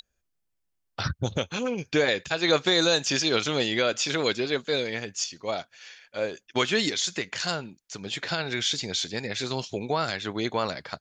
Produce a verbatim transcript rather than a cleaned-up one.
对，他这个悖论其实有这么一个，其实我觉得这个悖论也很奇怪，呃，我觉得也是得看怎么去看这个事情的时间点，是从宏观还是微观来看。